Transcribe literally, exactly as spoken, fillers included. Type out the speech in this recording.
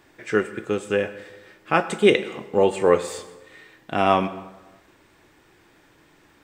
manufacturers because they're hard to get, Rolls-Royce. Um,